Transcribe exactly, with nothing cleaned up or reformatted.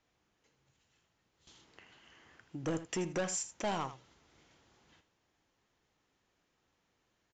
да ты достал